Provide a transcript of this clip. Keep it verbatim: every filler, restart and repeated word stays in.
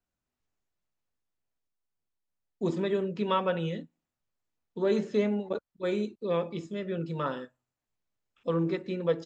उसमें जो उनकी माँ बनी है वही सेम, वही अ, इसमें भी उनकी माँ है और उनके तीन बच्चे